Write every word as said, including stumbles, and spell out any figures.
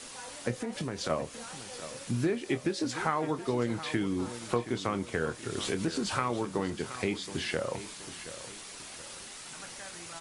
I think to myself, this, if this is how we're going to focus on characters, if this is how we're going to pace the show,